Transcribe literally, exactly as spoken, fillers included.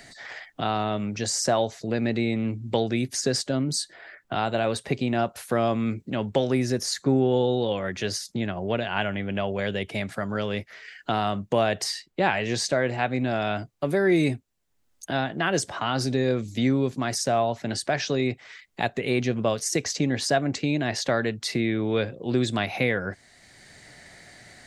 um, just self-limiting belief systems uh, that I was picking up from, you know, bullies at school, or just, you know, what, I don't even know where they came from really. Um, but yeah, I just started having a, a very, uh, not as positive view of myself. And especially at the age of about sixteen or seventeen, I started to lose my hair.